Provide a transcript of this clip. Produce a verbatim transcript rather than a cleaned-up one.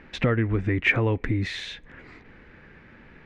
started with a cello piece